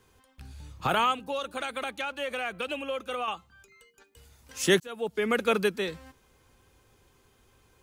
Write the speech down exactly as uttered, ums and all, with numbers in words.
हराम को और खड़ा खड़ा क्या देख रहा है, गदम लोड करवा। शेख साहब वो पेमेंट कर देते।